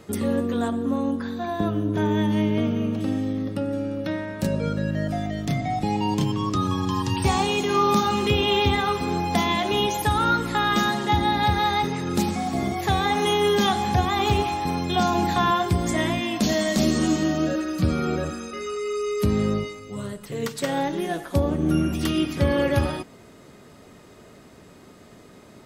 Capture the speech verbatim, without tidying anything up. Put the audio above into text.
เธอกลับมองข้ามไปใจดวงเดียวแต่มีสองทางเดินเธอเลือกใครลองถามใจเธอว่าเธอจะเลือกคนที่เธอรัก